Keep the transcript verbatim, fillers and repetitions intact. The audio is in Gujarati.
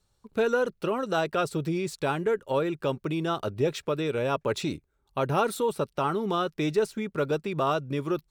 રોકફેલર ત્રણ દાયકા સુધી, સ્ટાન્ડર્ડ ઓઈલ કંપનીના અધ્યક્ષપદે રહ્યા પછી, અઢારસો સત્તાણું માં તેજસ્વી પ્રગતિ બાદ નિવૃત્ત